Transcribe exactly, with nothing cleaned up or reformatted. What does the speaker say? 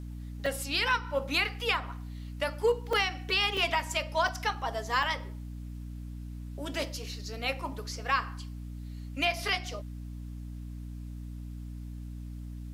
Da sviram po birtijama, da kupujem perje, da se kockam pa da zaradim. Udaćeš za nekog dok se vratim. Nesrećo.